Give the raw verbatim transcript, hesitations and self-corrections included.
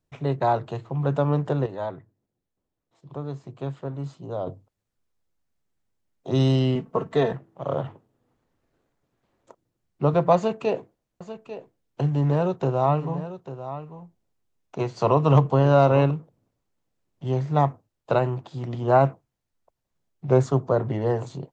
legal, que es completamente legal. Siento que sí que es felicidad. ¿Y por qué? A ver, lo que pasa es que, pasa es que el dinero te da algo, dinero te da algo que solo te lo puede dar él, y es la tranquilidad de supervivencia.